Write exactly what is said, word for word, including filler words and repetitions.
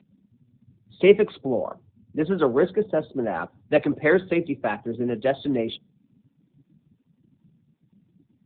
SafeXplore. This is a risk assessment app that compares safety factors in a destination